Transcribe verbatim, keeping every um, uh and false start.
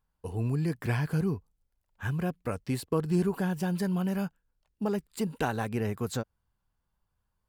बहुमूल्य ग्राहकहरू हाम्रा प्रतिस्पर्धीहरूकहाँ जान्छन् भनेर मलाई चिन्ता लागिरहेको छ।